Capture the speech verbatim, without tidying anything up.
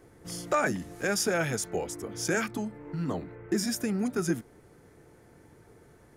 Tá aí, essa é a resposta, certo? Não. Existem muitas evidências